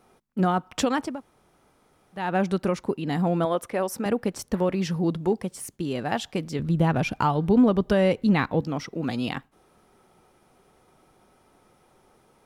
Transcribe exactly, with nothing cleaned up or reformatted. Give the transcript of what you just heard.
No a čo na teba dávaš do trošku iného umeleckého smeru, keď tvoríš hudbu, keď spievaš, keď vydávaš album, lebo to je iná odnož umenia?